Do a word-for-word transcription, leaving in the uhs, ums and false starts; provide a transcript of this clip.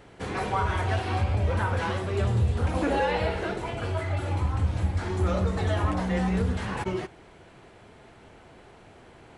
Năm qua hai chắc bữa nào mình làm em đi không? Nữa tôi đi leo không? Đẹp yếu.